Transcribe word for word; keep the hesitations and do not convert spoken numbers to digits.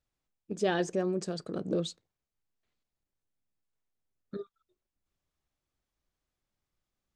Ya, es que da mucho asco las dos.